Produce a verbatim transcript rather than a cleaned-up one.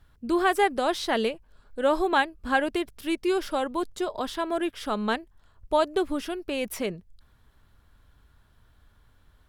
দুহাজার দশ সালে, রহমান ভারতের তৃতীয় সর্বোচ্চ অসামরিক সম্মান পদ্মভূষণ পেয়েছেন।